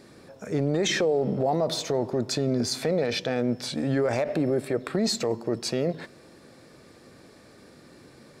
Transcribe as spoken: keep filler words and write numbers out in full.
Initial warm-up stroke routine is finished and you're happy with your pre-stroke routine,